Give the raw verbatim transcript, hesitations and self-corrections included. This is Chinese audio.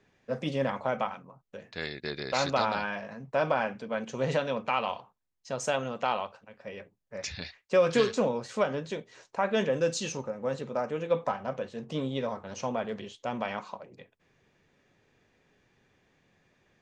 那毕竟两块板嘛，对，对对对，单是单板。板单板对吧？除非像那种大佬，像 Sam 那种大佬可能可以，对，就就这种，反正就它跟人的技术可能关系不大，就这个板它本身定义的话，可能双板就比单板要好一点。